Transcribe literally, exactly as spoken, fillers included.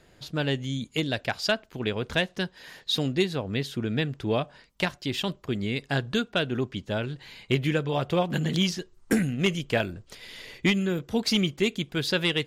maladie et la CARSAT pour les retraites sont désormais sous le même toit, quartier Champ-de-Prunier, à deux pas de l'hôpital et du laboratoire d'analyse médicale. Une proximité qui peut s'avérer